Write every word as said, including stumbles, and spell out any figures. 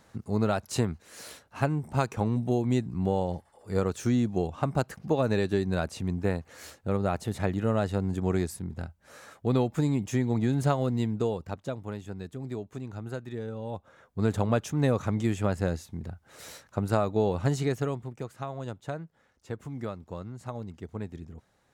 오늘 아침 한파 경보 및 뭐 여러 주의보, 한파 특보가 내려져 있는 아침인데 여러분들 아침에 잘 일어나셨는지 모르겠습니다. 오늘 오프닝 주인공 윤상호 님도 답장 보내주셨네요. 쫑디 오프닝 감사드려요. 오늘 정말 춥네요. 감기 조심하세요 하셨습니다. 감사하고 한식의 새로운 품격 상원 협찬 제품 교환권 상호님께 보내드리도록